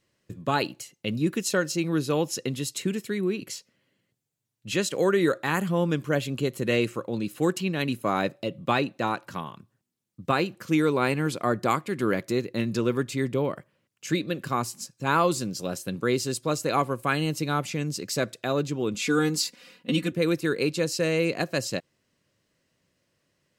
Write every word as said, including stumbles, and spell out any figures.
Byte, and you could start seeing results in just two to three weeks. Just order your at-home impression kit today for only fourteen ninety-five dollars at byte dot com. Byte clear liners are doctor-directed and delivered to your door. Treatment costs thousands less than braces, plus they offer financing options, accept eligible insurance, and you could pay with your H S A, F S A.